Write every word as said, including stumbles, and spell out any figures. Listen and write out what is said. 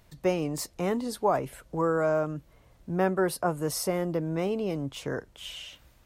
Baines and his wife were um, members of the Sandemanian Church.